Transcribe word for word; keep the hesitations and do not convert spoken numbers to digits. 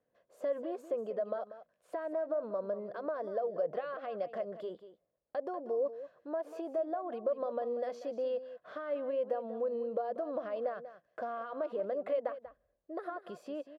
ꯁꯔꯚꯤꯁꯁꯤꯡꯒꯤꯗꯃꯛ ꯆꯥꯅꯕ ꯃꯃꯜ ꯑꯃ ꯂꯧꯒꯗ꯭ꯔꯥ ꯍꯥꯏꯅ ꯈꯟꯈꯤ꯫ ꯑꯗꯨꯕꯨ ꯃꯁꯤꯗ ꯂꯧꯔꯤꯕ ꯃꯃꯜ ꯑꯁꯤꯗꯤ ꯍꯥꯏꯋꯦꯗ ꯃꯨꯟꯕ ꯑꯗꯨꯝ ꯍꯥꯏꯅ ꯀꯥ ꯑꯃ ꯍꯦꯟꯃꯟꯈ꯭ꯔꯦꯗ꯫ ꯅꯍꯥꯛꯀꯤꯁꯤ